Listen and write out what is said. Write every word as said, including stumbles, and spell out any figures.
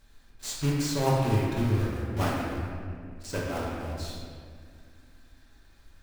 "Speak softly to her, my lord," said Valentine.